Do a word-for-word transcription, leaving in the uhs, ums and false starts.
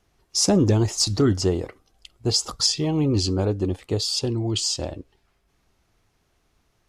Sanda i tetteddu Lezzayer? D asteqsi i nezmer ad d-nefk ass-a n wussan.